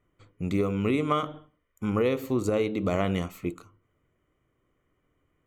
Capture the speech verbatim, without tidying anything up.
ndio mlima mrefu zaidi barani Afrika.